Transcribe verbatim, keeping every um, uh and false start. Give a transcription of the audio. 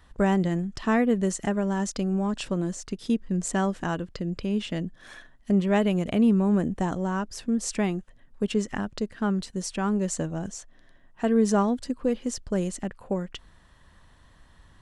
Brandon, tired of this everlasting watchfulness to keep himself out of temptation, and dreading at any moment that lapse from strength which is apt to come to the strongest of us, had resolved to quit his place at court.